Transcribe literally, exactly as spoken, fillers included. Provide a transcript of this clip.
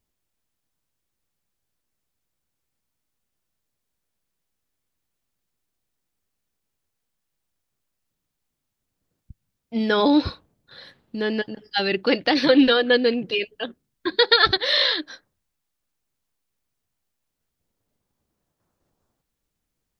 No, no, no, no. A ver, cuéntalo. No, no, no entiendo.